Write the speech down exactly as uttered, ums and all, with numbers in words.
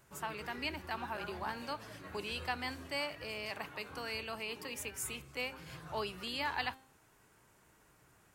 También estamos averiguando jurídicamente eh, respecto de los hechos y si existe hoy día a las